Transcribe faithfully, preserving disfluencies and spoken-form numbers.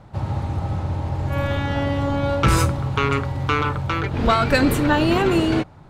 Welcome to Miami.